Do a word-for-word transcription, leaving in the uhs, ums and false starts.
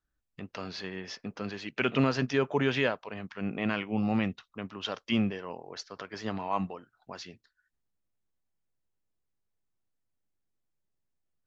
Entonces, entonces sí, pero tú no has sentido curiosidad, por ejemplo, en, en algún momento, por ejemplo, usar Tinder o, o esta otra que se llama Bumble o así.